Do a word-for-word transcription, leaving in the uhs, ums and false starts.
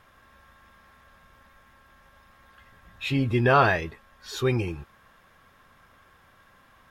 She denied swinging.